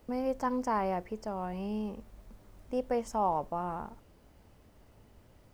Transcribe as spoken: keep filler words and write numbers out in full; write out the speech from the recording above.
ไม่ได้ตั้งใจอ่ะพี่จอยรีบไปสอบอ่ะ